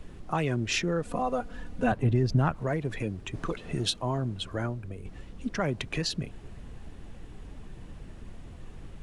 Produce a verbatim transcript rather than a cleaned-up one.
I am sure, father, that it is not right of him to put his arms round me. He tried to kiss me.